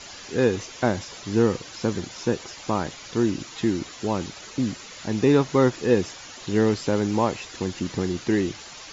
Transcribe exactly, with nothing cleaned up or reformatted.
is S zero seven six five three two one E and date of birth is zero seven March twenty twenty-three.